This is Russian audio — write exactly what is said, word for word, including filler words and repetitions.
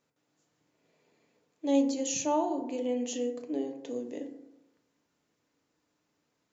найди шоу геленджик на ютубе